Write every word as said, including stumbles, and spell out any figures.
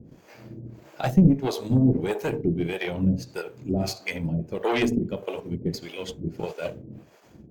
I think it was more weather, to be very honest. The last game, I thought, obviously, a couple of wickets we lost before that.